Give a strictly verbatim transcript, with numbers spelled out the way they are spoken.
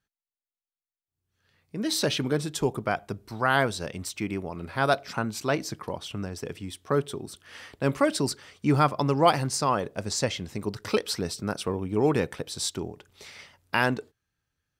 In this session, we're going to talk about the browser in Studio One and how that translates across from those that have used Pro Tools. Now in Pro Tools, you have on the right-hand side of a session a thing called the clips list, and that's where all your audio clips are stored. And